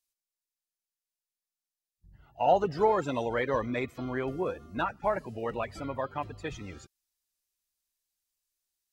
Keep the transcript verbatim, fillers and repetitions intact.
All the drawers in the Laredo are made from real wood, not particle board like some of our competition uses.